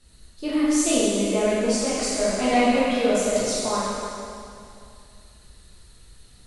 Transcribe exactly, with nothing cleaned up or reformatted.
You have seen me there in this texture, and I hope you are satisfied.